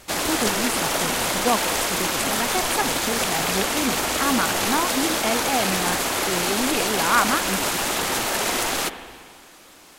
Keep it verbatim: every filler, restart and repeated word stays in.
punto di vista dopo la terza voce il verbo un amar, no? Il L M, quindi l'ama